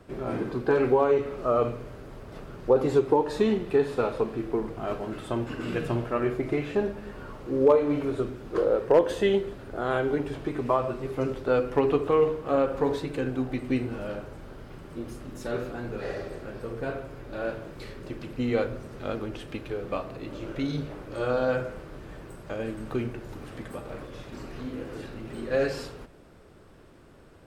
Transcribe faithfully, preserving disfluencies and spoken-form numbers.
uh, to tell why um, what is a proxy, in case uh, some people uh, want some get some clarification. Why we use a uh, proxy? I'm going to speak about the different uh, protocol uh, proxy can do between uh, it, itself and, uh, and Tomcat. Uh, typically, uh, I'm going to speak uh, about A G P. Uh, I'm going to speak about H T T P, H T T P S.